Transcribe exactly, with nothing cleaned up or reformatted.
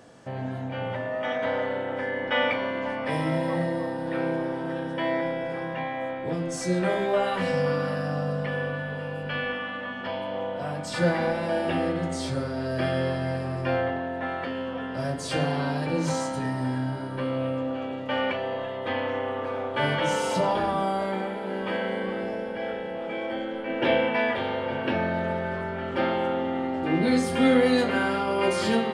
Once in a while, I try to try, I try to stand, but it's hard. Whispering out your